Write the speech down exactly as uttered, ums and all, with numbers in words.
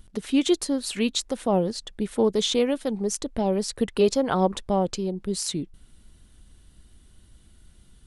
The fugitives reached the forest before the sheriff and Mister Parris could get an armed party in pursuit.